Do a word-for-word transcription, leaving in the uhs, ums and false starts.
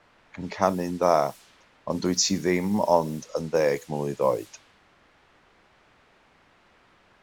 yn canu'n dda, ond dwyt ti ddim ond yn ddeg mlwydd oed.